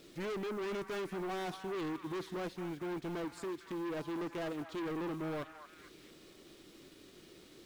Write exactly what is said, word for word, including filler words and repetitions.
If you remember anything from last week, this lesson is going to make sense to you as we look at it into a little more